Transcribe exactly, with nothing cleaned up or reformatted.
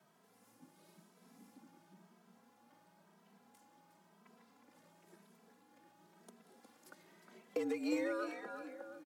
In the year